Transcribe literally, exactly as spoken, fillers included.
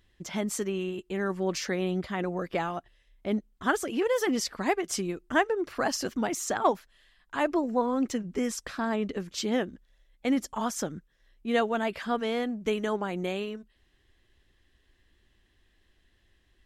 intensity interval training kind of workout. And honestly, even as I describe it to you, I'm impressed with myself. I belong to this kind of gym, and it's awesome. You know, when I come in, they know my name.